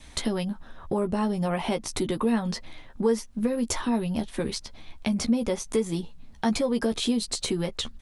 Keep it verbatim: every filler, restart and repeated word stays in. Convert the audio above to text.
Towing or bowing our heads to the ground was very tiring at first and made us dizzy until we got used to it